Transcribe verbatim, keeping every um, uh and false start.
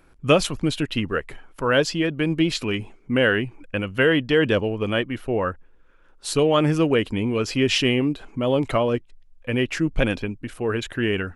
Thus with Mister Tebrick, for as he had been beastly, merry, and a very daredevil the night before, so on his awakening was he ashamed, melancholic, and a true penitent before his Creator.